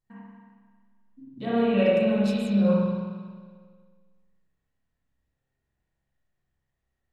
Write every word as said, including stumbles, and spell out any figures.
Yo me divertí muchísimo.